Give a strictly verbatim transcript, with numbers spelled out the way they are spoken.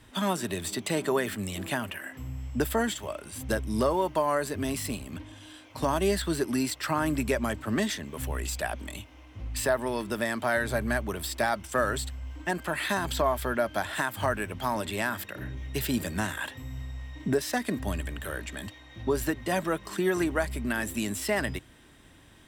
positives to take away from the encounter. The first was that, low a bar as it may seem, Claudius was at least trying to get my permission before he stabbed me. Several of the vampires I'd met would have stabbed first, and perhaps offered up a half-hearted apology after, if even that. The second point of encouragement was that Deborah clearly recognized the insanity